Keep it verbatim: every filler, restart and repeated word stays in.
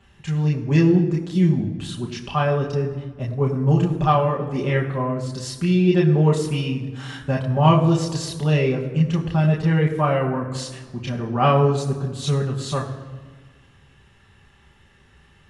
literally willed the cubes which piloted and were the motive power of the air cars to speed and more speed, that marvelous display of interplanetary fireworks which had aroused the concern of Sir